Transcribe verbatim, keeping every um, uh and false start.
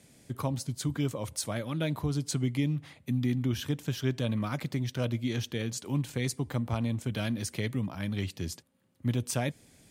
bekommst du Zugriff auf zwei Online-Kurse zu Beginn, in denen du Schritt für Schritt deine Marketingstrategie erstellst und Facebook-Kampagnen für deinen Escape Room einrichtest. Mit der Zeit